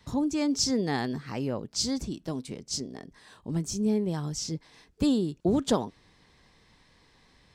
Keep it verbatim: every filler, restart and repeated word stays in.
空间智能还有肢体动觉智能。我们今天聊的是第五种。